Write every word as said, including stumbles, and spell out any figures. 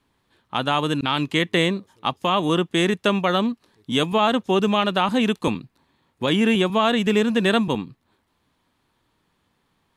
அதாவது நான் கேட்டேன், அப்பா, ஒரு பேரித்தம்பழம் எவ்வாறு போதுமானதாக இருக்கும்? வயிறு எவ்வாறு இதிலிருந்து நிரம்பும்?